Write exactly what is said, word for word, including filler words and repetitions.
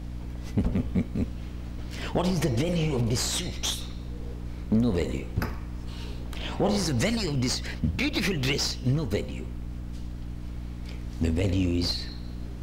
What is the value of these suits? No value. What is the value of this beautiful dress? No value. The value is